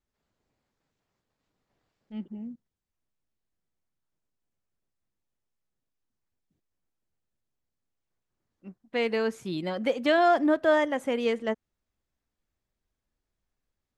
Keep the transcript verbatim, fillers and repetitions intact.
Ujú. Pero sí, no, de- yo no todas las series las